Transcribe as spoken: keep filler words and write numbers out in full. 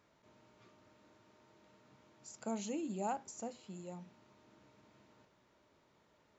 скажи я софия